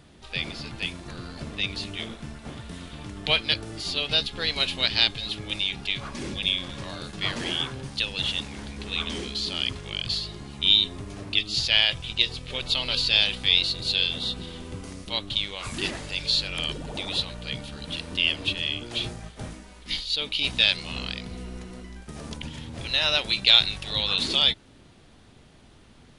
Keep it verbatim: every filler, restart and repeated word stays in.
things that they, or things to do. But, no, so that's pretty much what happens when you do, when you are very diligent in completing those side quests. He gets sad, he gets, puts on a sad face and says, fuck you, I'm getting things set up, do something for a damn change. So keep that in mind. But now that we've gotten through all those side